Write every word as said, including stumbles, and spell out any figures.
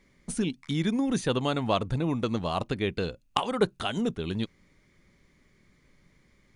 ഗ്യാസിൽ ഇരുന്നൂറ് ശതമാനം വർധനവുണ്ടെന്ന് വാർത്ത കേട്ട് അവരുടെ കണ്ണ് തെളിഞ്ഞു.